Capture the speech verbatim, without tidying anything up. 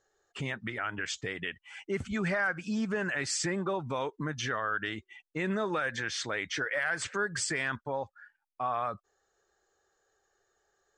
can't be understated. If you have even a single vote majority in the legislature, as for example, uh,